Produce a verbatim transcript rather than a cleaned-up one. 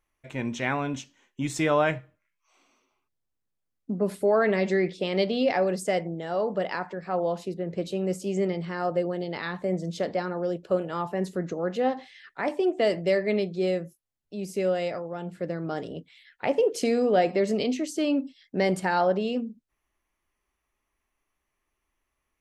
can challenge U C L A? Before Nigeri Kennedy, I would have said no, but after how well she's been pitching this season and how they went into Athens and shut down a really potent offense for Georgia, I think that they're going to give U C L A a run for their money. I think too, like there's an interesting mentality